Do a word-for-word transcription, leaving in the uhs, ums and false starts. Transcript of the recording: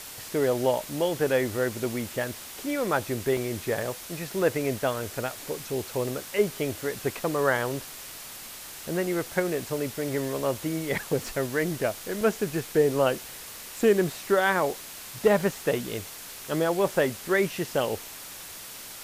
Story a lot, mulled it over over the weekend. Can you imagine being in jail and just living and dying for that futsal tournament, aching for it to come around, and then your opponent's only bringing Ronaldinho as a ringer? It must have just been like seeing him straight out, devastating. I mean, I will say, brace yourself.